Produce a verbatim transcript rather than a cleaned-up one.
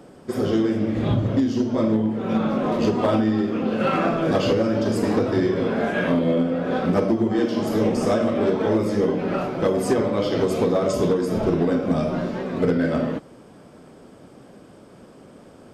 I županu, županiji, našoj Ani čestitati na dugovječnosti ovog sajma koji je prolazio kao i cijelo naše gospodarstvo doista turbulentna vremena.